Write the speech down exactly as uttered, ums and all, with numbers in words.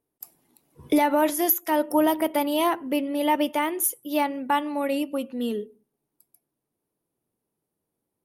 Llavors es calcula que tenia vint mil habitants i en van morir vuit mil.